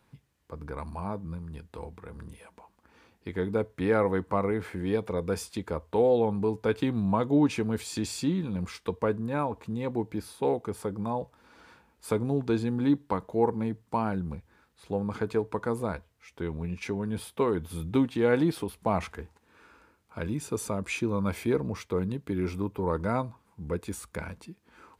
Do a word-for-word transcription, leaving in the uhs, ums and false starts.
под громадным недобрым небом. И когда первый порыв ветра достиг атолла, он был таким могучим и всесильным, что поднял к небу песок и согнал, согнул до земли покорные пальмы, словно хотел показать, что ему ничего не стоит сдуть и Алису с Пашкой. Алиса сообщила на ферму, что они переждут ураган в Батискате.